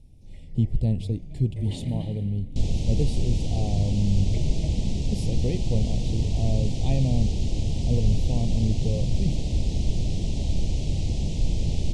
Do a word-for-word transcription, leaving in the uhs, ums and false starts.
he potentially could be smarter than me. Now this is um, this is a great point actually. Uh, I am a I live on a farm and we've got three